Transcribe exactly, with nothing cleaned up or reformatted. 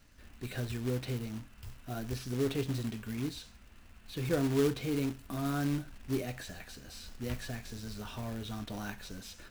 because you're rotating. Uh, this is the rotations in degrees. So here I'm rotating on the x-axis. The x-axis is the horizontal axis.